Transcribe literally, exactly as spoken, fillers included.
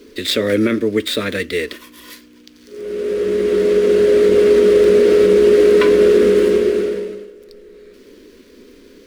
So I remember which side I did.